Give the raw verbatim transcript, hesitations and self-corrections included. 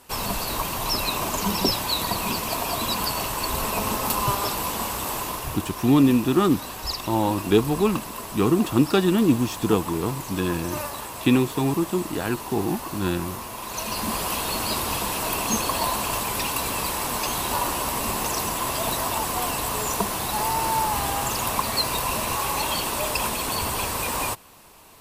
그렇죠. 부모님들은 어, 내복을 여름 전까지는 입으시더라고요. 네. 기능성으로 좀 얇고, 네.